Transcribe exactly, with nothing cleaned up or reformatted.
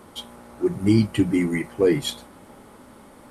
would need to be replaced.